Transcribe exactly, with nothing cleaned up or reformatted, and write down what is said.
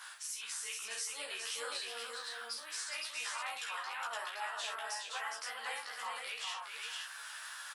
Seasickness nearly killed me, so we stayed behind while the other rapturous rest and laid the foundation.